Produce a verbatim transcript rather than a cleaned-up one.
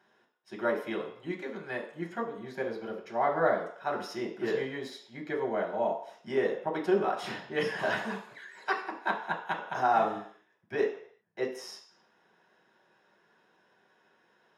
It's a great feeling. You give them that. You've probably used that as a bit of a driver, eh? Hundred percent. Yeah. You use you give away a lot. Yeah, probably too much. Yeah. um, but it's